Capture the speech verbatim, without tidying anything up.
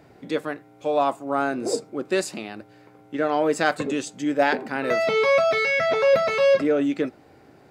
different pull-off runs with this hand. You don't always have to just do that kind of deal. You can